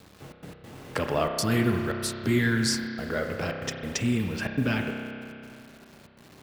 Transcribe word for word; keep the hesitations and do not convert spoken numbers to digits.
A couple hours later, we grabbed some beers, I grabbed a pack of T N T and was heading back.